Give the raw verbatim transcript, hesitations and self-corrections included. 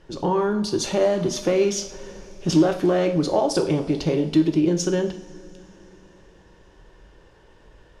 His arms, his head, his face, his left leg was also amputated due to the incident.